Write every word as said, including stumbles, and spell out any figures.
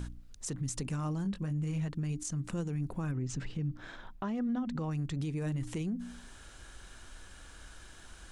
said Mister Garland, when they had made some further inquiries of him. "I am not going to give you anything."